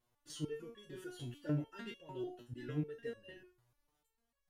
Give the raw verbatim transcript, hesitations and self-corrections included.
sont développées de façon totalement indépendante des langues maternelles.